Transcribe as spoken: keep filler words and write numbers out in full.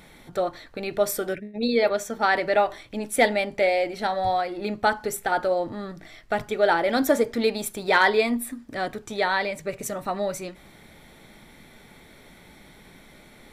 quindi posso dormire, posso fare, però inizialmente diciamo l'impatto è stato mm, particolare. Non so se tu li hai visti gli Aliens, eh, tutti gli Aliens perché sono famosi.